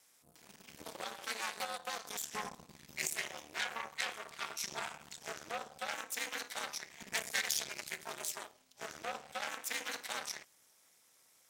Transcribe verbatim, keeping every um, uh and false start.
The one thing I love about this group is they will never, ever punctualize. There's no better team in the country at finishing than the people in this room. There's no better team in the country.